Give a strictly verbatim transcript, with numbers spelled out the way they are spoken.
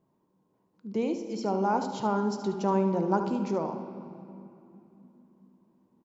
This is your last chance to join the lucky draw.